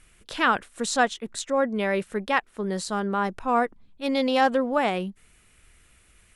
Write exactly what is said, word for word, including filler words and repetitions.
account for such extraordinary forgetfulness on my part in any other way.